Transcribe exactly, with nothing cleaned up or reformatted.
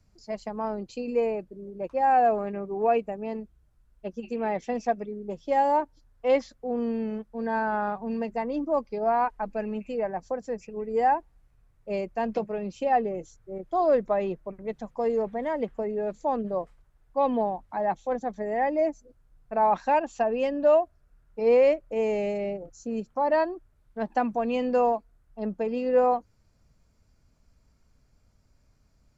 se ha llamado en Chile privilegiada o en Uruguay también legítima defensa privilegiada, es un, una, un mecanismo que va a permitir a las fuerzas de seguridad, eh, tanto provinciales de todo el país, porque esto es código penal, es código de fondo, como a las fuerzas federales, trabajar sabiendo que eh, si disparan no están poniendo en peligro